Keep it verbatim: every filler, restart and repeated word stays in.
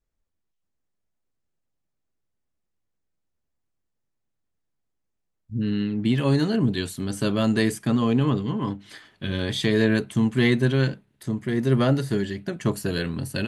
Hmm, bir oynanır mı diyorsun? Mesela ben Days Gone'ı oynamadım ama e, şeylere Tomb Raider'ı Tomb Raider'ı ben de söyleyecektim. Çok severim mesela.